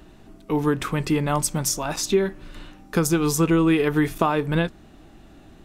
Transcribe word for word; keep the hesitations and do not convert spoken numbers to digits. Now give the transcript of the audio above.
over twenty announcements last year, because it was literally every five minutes.